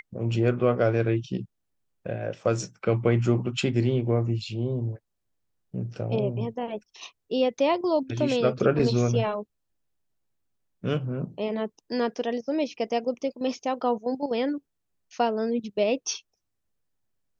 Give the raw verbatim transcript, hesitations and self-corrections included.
É um dinheiro de uma galera aí que é, faz campanha de jogo do Tigrinho, igual a Virgínia. É Então, verdade. E até a Globo a gente também tem naturalizou, né? comercial. Uhum. É, nat- naturalizou mesmo, que até a Globo tem comercial Galvão Bueno falando de bet.